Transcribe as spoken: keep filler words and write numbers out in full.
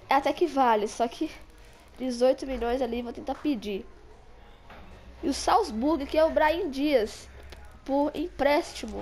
Até que vale, só que dezoito milhões ali, vou tentar pedir. E o Salzburg, que é o Brahim Dias, por empréstimo.